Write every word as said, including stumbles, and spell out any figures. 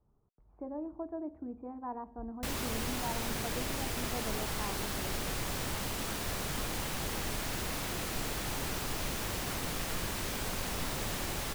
صدای خود را به توییتر و رسانه‌های گیمینگ برای مشاهده و این را باید تغییر بدهید.